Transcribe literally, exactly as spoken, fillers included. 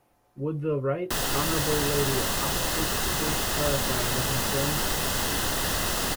Would the Right Honourable Lady Oxford please clarify her concern?